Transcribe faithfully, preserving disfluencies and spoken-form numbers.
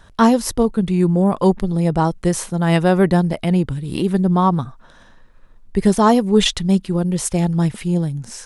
I have spoken to you more openly about this than I have ever done to anybody, even to Mama, because I have wished to make you understand my feelings.